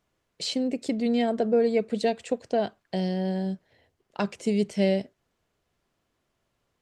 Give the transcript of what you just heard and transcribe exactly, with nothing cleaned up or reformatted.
Şimdiki dünyada böyle yapacak çok da, eee, aktivite